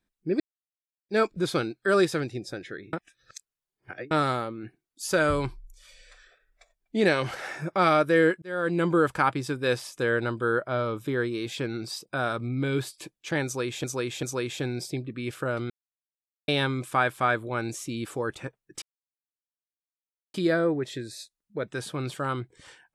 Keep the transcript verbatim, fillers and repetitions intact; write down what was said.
maybe, nope, this one, early seventeenth century. Okay. Um, so, you know, uh, there there are a number of copies of this. There are a number of variations. Uh, most translations translations seem to be from A M five fifty-one C four T O, which is what this one's from.